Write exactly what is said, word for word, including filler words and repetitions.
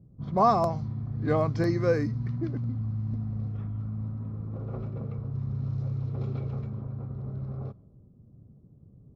Smile. You're on T V.